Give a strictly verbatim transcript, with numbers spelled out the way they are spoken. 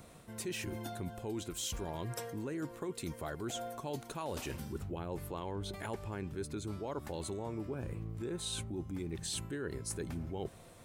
Tissue composed of strong, layered protein fibers called collagen, with wildflowers, alpine vistas, and waterfalls along the way. This will be an experience that you won't